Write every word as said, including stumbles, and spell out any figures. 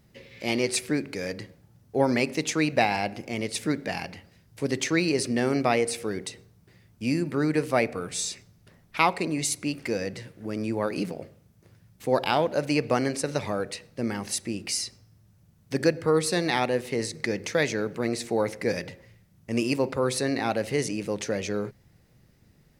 and its fruit good, or make the tree bad and its fruit bad, for the tree is known by its fruit. You brood of vipers, how can you speak good when you are evil? For out of the abundance of the heart the mouth speaks. The good person out of his good treasure brings forth good, and the evil person out of his evil treasure